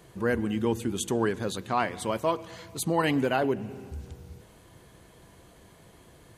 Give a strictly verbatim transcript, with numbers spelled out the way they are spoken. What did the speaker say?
Bread when you go through the story of Hezekiah. So I thought this morning that I would